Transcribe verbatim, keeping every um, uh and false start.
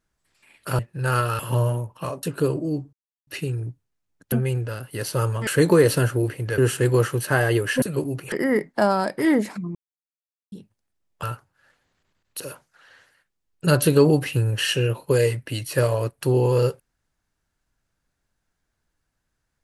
啊，那哦，好，这个物品生命的也算吗？水果也算是物品，对，就是水果、蔬菜啊，有生这个物品日呃日常啊。这那这个物品是会比较多